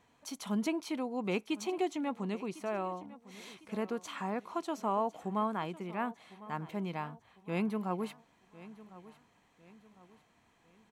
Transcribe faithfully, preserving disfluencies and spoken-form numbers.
전쟁 치르고 매 끼 챙겨주며 보내고 있어요. 그래도 잘 커져서 고마운 아이들이랑 남편이랑 여행 좀 가고 싶.